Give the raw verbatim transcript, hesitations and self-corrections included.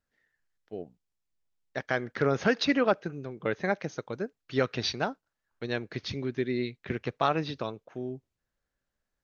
뭐 약간 그런 설치류 같은 걸 생각했었거든? 비어캣이나? 왜냐면 그 친구들이 그렇게 빠르지도 않고